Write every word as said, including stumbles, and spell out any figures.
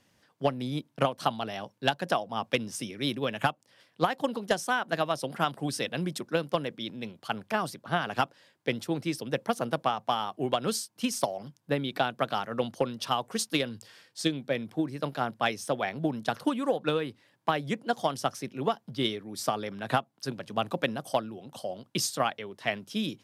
วันนี้เราทำมาแล้วและก็จะออกมาเป็นซีรีส์ด้วยนะครับหลายคนคงจะทราบนะครับว่าสงครามครูเสดนั้นมีจุดเริ่มต้นในปีหนึ่งพันเก้าร้อยสิบห้าแล้วครับเป็นช่วงที่สมเด็จพระสันตะปาปาอูร์บานุสที่สองได้มีการประกาศระดมพลชาวคริสเตียนซึ่งเป็นผู้ที่ต้องการไปแสวงบุญจากทั่วยุโรปเลยไปยึดนครศักดิ์สิทธิ์หรือว่าเยรูซาเล็มนะครับซึ่งปัจจุบันก็เป็นนครหลวงของอิสราเอลแทนที่